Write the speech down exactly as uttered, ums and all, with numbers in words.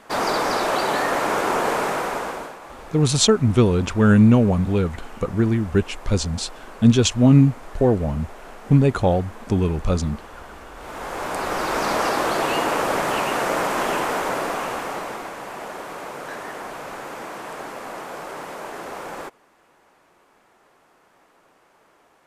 There was a certain village wherein no one lived but really rich peasants, and just one poor one, whom they called the Little Peasant.